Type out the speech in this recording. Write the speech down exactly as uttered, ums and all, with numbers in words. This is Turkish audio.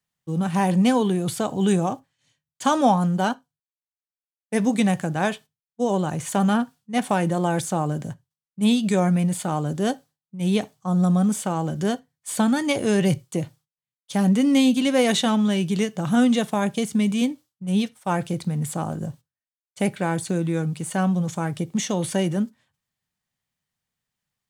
her ne oluyorsa oluyor. Tam o anda ve bugüne kadar bu olay sana ne faydalar sağladı? Neyi görmeni sağladı? Neyi anlamanı sağladı? Sana ne öğretti? Kendinle ilgili ve yaşamla ilgili daha önce fark etmediğin neyi fark etmeni sağladı? Tekrar söylüyorum ki sen bunu fark etmiş olsaydın